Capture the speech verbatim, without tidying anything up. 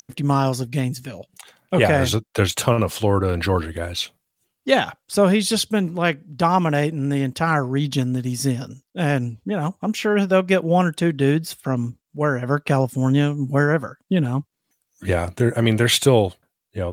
fifty miles of Gainesville. Okay. Yeah, there's a, there's a ton of Florida and Georgia guys. Yeah. So he's just been like dominating the entire region that he's in. And, you know, I'm sure they'll get one or two dudes from wherever, California, wherever, you know. Yeah. They're, I mean, they're still, you know,